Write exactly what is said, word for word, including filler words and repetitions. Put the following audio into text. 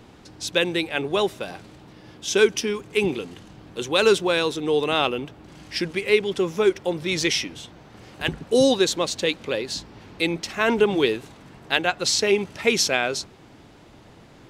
spending and welfare, so too England, as well as Wales and Northern Ireland, should be able to vote on these issues. And all this must take place in tandem with and at the same pace as